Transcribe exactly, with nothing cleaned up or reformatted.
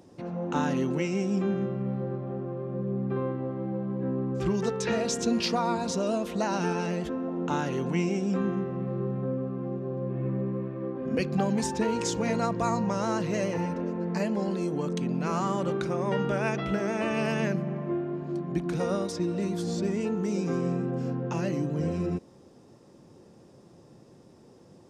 I win through the tests and trials of life. I win. Make no mistakes when I bow my head. I'm only working out a comeback plan. Because He lives in me, I win.